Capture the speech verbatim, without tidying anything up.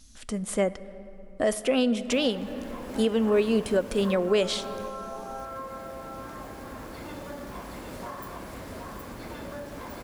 Often said, "A strange dream, even were you to obtain your wish."